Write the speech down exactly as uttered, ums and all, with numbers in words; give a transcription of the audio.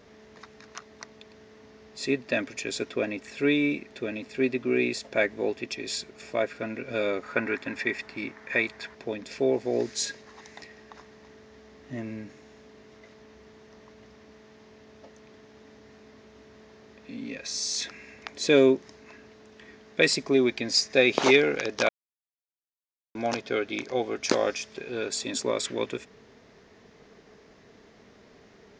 Seat temperatures are twenty-three, twenty-three degrees, pack voltage is five hundred, uh, one hundred fifty-eight point four volts, and yes, so basically we can stay here at that, monitor the overcharged uh, since last water.